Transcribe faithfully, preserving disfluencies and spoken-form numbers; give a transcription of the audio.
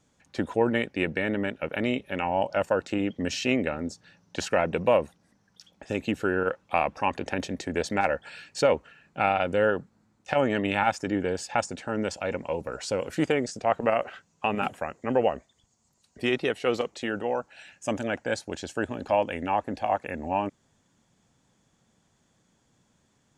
to coordinate the abandonment of any and all F R T machine guns described above. Thank you for your uh, prompt attention to this matter. So uh, they're telling him he has to do this, has to turn this item over. So a few things to talk about on that front. Number one, if the A T F shows up to your door, something like this, which is frequently called a knock and talk in law